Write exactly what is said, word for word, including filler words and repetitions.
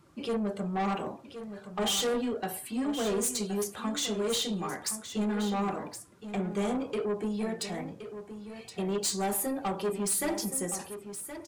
Begin with a model. I'll show you a few ways to use punctuation marks in our model, and then it will be your turn. In each lesson, I'll give you sentences